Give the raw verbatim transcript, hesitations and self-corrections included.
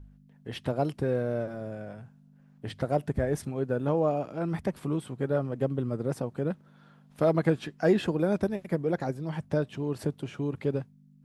اشتغلت آه، اشتغلت كاسمه ايه ده اللي هو انا محتاج فلوس وكده جنب المدرسه وكده. فما كانش اي شغلانه تانية كان بيقول لك عايزين واحد تلات شهور ست شهور كده.